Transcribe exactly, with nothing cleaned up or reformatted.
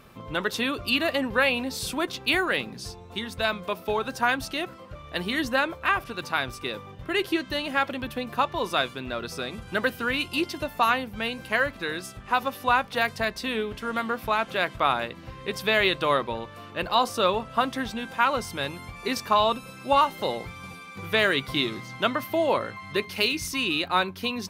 Number two, Ida and Rain switch earrings. Here's them before the time skip, and here's them after the time skip. Pretty cute thing happening between couples I've been noticing. Number three, each of the five main characters have a Flapjack tattoo to remember Flapjack by. It's very adorable. And also, Hunter's new palisman is called Waffle. Very cute. Number four, the K C on King's